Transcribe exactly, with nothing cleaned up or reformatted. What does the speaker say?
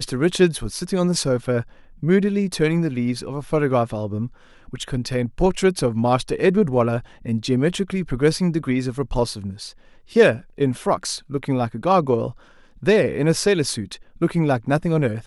Mister Richards was sitting on the sofa, moodily turning the leaves of a photograph album, which contained portraits of Master Edward Waller in geometrically progressing degrees of repulsiveness. Here, in frocks, looking like a gargoyle. There, in a sailor suit, looking like nothing on earth.